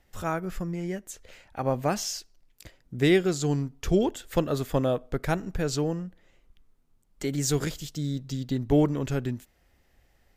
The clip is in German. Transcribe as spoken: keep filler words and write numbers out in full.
Frage von mir jetzt. Aber was wäre so ein Tod von, also von einer bekannten Person, der die so richtig die, die, den Boden unter den